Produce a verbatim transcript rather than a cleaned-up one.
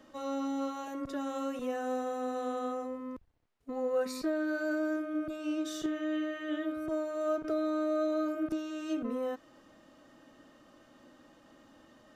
照耀。我生你是何等的妙，